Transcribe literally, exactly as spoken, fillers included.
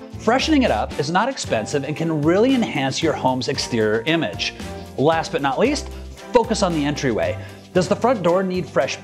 Freshening it up is not expensive and can really enhance your home's exterior image. Last but not least, focus on the entryway. Does the front door need fresh